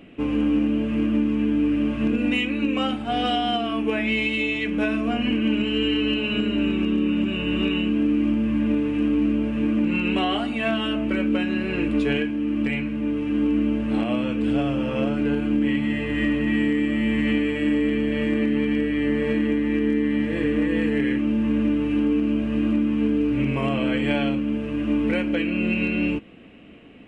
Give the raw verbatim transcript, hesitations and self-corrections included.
निन्महावैभवम् माया प्रपञ्चत्तिम् आधारमे माया प्रपञ्च